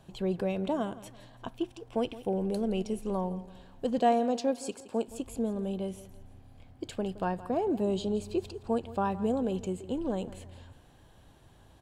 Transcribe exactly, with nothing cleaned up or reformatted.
three gram darts are fifty point four millimeters long, with a diameter of six point six millimeters. The twenty-five gram version is fifty point five millimeters in length,